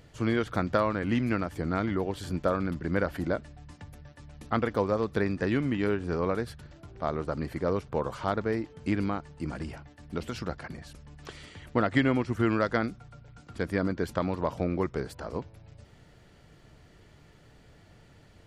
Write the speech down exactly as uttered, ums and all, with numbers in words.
Estados Unidos cantaron el himno nacional y luego se sentaron en primera fila. Han recaudado treinta y un millones de dólares para los damnificados por Harvey, Irma y María, los tres huracanes. Bueno, aquí no hemos sufrido un huracán, sencillamente estamos bajo un golpe de Estado.